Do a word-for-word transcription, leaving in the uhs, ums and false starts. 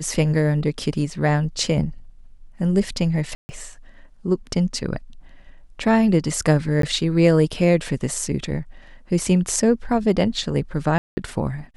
his finger under Kitty's round chin, and lifting her face, looked into it, trying to discover if she really cared for this suitor, who seemed so providentially provided for,